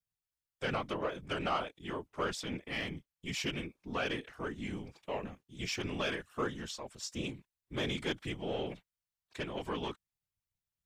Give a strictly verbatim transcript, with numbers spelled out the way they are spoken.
they're not the right, they're not your person, and you shouldn't let it hurt you, or no, you shouldn't let it hurt your self-esteem. Many good people can overlook